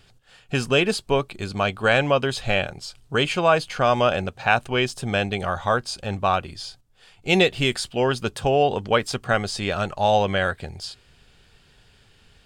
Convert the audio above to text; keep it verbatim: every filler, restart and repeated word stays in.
His latest book is My Grandmother's Hands, Racialized Trauma and the Pathways to Mending Our Hearts and Bodies. In it, he explores the toll of white supremacy on all Americans.